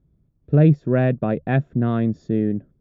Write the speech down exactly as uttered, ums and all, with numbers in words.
Place red by F nine soon.